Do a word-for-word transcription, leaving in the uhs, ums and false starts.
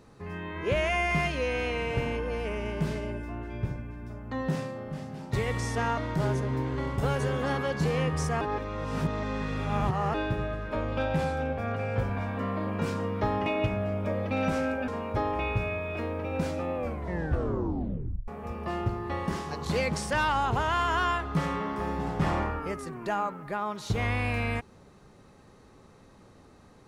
Yeah, yeah, yeah. Jigsaw puzzle, puzzle of a jigsaw. Oh. Jigsaw heart, it's a doggone shame.